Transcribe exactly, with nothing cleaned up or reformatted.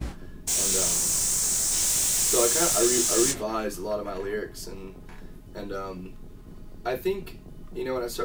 And um, so I kind of I, re I revised a lot of my lyrics, and and um, I think you know when I started